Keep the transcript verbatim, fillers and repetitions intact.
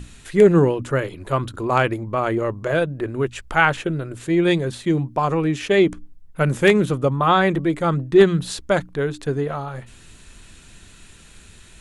funeral train comes gliding by your bed, in which passion and feeling assume bodily shape, and things of the mind become dim spectres to the eye.